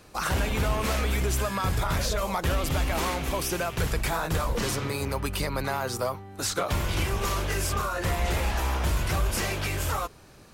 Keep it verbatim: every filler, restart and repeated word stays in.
I know you don't love me, you just love my poncho. My girl's back at home, posted up at the condo. Doesn't mean that we can't Minaj though. Let's go. You want this money? Go take it from